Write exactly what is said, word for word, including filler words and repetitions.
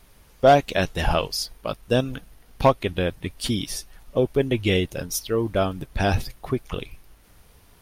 Back at the house, but then pocketed the keys, opened the gate and strode down the path quickly.